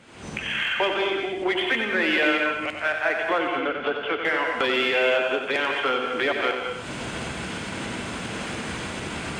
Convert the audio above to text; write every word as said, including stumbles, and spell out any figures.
Well, the, we've seen the uh, explosion that, that took out the, uh, the, the outer, the upper